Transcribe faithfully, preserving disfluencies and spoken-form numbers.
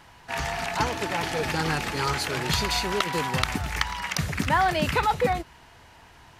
I don't think I could have done that, to be honest with you. She, she really did well. Melanie, come up here and...